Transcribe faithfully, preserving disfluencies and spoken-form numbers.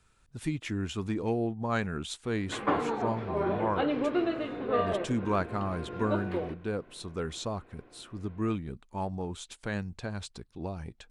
The features of the old miner's face were strongly marked, and his two black eyes burned in the depths of their sockets with a brilliant, almost fantastic light.